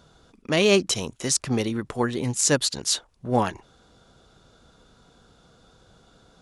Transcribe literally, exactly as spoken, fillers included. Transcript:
May eighteenth, this committee reported in substance, one.